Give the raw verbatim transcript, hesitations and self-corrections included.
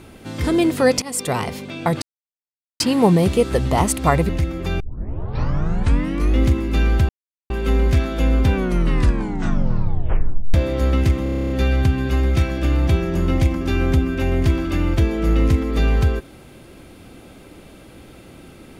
Come in for a test drive. Our team will make it the best part of it.